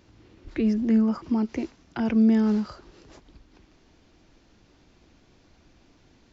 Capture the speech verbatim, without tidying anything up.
пизды лохматый армянах